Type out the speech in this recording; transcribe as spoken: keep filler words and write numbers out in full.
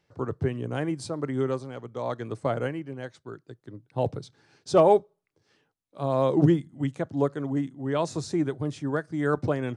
expert opinion. I need somebody who doesn't have a dog in the fight. I need an expert that can help us. So uh, we we kept looking. We we also see that when she wrecked the airplane and